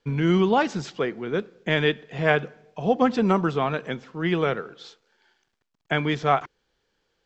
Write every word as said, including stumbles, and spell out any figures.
new license plate with it, and it had a whole bunch of numbers on it and three letters. And we thought,